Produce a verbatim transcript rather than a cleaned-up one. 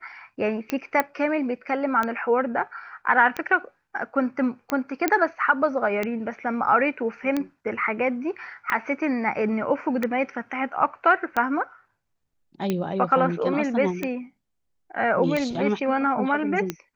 يعني في كتاب كامل بيتكلم عن الحوار ده. انا على فكرة كنت كنت كده بس حبة صغيرين، بس لما قريت وفهمت الحاجات دي حسيت ان ان افق دماغي اتفتحت اكتر، فاهمة؟ ايوه ايوه فخلاص فاهمك. انا قومي اصلا يعني البسي، آه، قومي ماشي، انا البسي محتاجه وانا هقوم محتاجه انزل. البس.